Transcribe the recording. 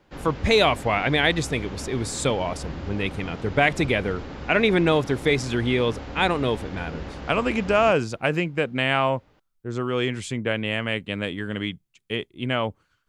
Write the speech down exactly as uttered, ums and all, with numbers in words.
for payoff wise, I mean, I just think it was it was so awesome when they came out. They're back together. I don't even know if their faces are heels. I don't know if it matters. I don't think it does. I think that now there's a really interesting dynamic, and that you're going to be, it, you know,